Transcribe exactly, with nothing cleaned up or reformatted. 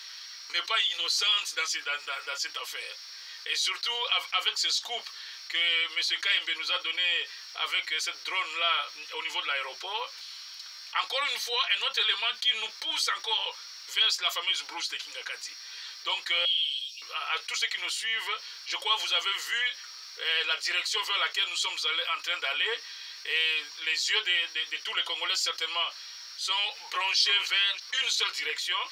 n'est pas innocente dans, ces, dans, dans, dans cette affaire. Et surtout avec ce scoop que M. Kayembe nous a donné avec cette drone-là au niveau de l'aéroport. Encore une fois, un autre élément qui nous pousse encore vers la fameuse brousse de Kingakati. Donc, euh, à, à tous ceux qui nous suivent, je crois que vous avez vu euh, la direction vers laquelle nous sommes allés, en train d'aller. Et les yeux de, de, de tous les Congolais, certainement, sont branchés vers une seule direction.